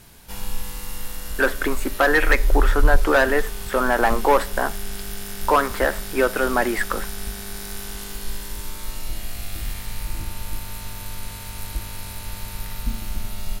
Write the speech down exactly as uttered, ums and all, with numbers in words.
Los principales recursos naturales son la langosta, conchas y otros mariscos.